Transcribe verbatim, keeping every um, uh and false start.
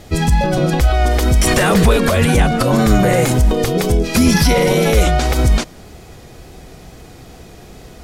Stabwe kwa lia kombe D J